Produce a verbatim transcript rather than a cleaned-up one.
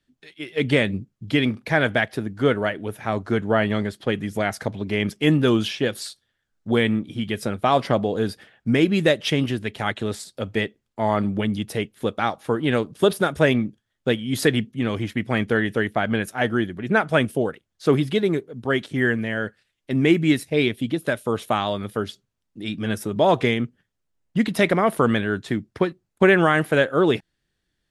again, getting kind of back to the good, right, with how good Ryan Young has played these last couple of games in those shifts when he gets in foul trouble, is maybe that changes the calculus a bit on when you take Flip out. For, you know, Flip's not playing, like you said, he, you know, he should be playing thirty, thirty-five minutes. I agree with you, but he's not playing forty. So he's getting a break here and there. And maybe it's, hey, if he gets that first foul in the first eight minutes of the ball game, you could take him out for a minute or two, put, put in Ryan for that early